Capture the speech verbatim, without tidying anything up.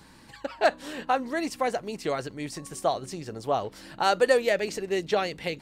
I'm really surprised that Meteor hasn't moved since the start of the season as well. Uh, but no, yeah, basically the giant pig